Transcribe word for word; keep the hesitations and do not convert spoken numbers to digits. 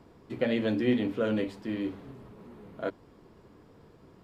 You can even do it in Flow next to